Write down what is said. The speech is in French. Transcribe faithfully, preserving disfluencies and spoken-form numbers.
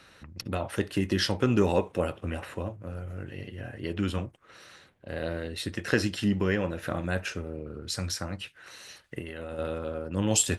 Bah, en fait, qui a été championne d'Europe pour la première fois, euh, les- il y a, il y a deux ans. Euh, c'était très équilibré. On a fait un match euh, cinq cinq. Et euh, non, non, c'était